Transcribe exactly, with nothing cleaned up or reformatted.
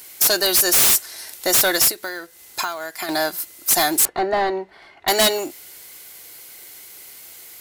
So there's this this sort of superpower kind of sense, and then and then